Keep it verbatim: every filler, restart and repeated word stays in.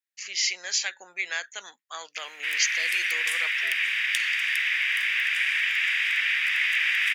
L'oficina s'ha combinat amb el del Ministeri d'Ordre Públic.